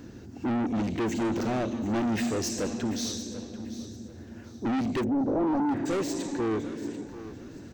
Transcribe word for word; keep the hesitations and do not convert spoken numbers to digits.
où il deviendra manifeste à tous, où il deviendra manifeste que